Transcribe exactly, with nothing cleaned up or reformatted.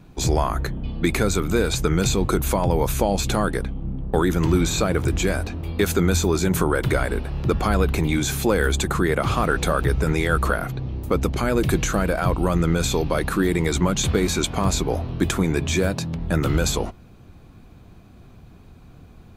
lock. Because of this, the missile could follow a false target or even lose sight of the jet. If the missile is infrared guided, the pilot can use flares to create a hotter target than the aircraft. But the pilot could try to outrun the missile by creating as much space as possible between the jet and the missile.